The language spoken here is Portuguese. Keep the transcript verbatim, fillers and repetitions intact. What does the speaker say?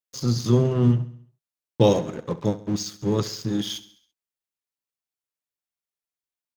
fosses um pobre ou como se fosses